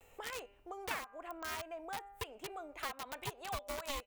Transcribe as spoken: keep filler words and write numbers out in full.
ไม่มึงด่ากูทำไมในเมื่อสิ่งที่มึงทำอ่ะมันผิดยิ่งกว่ากูอีก